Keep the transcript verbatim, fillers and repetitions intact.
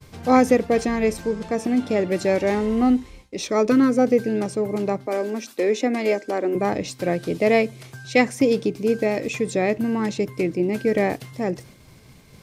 O, Azərbaycan Respublikasının Kəlbəcər rayonunun işğaldan azad edilməsi uğrunda aparılmış döyüş əməliyyatlarında iştirak edərək şəxsi igidlik və şücaət nümayiş etdirdiyinə görə təltif